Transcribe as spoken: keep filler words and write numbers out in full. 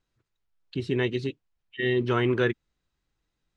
किसी ना किसी ज्वाइन कर।